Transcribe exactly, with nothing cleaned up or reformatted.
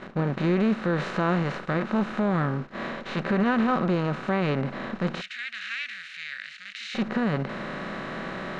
When Beauty first saw his frightful form, she could not help being afraid, but she tried to hide her fear as much as she could.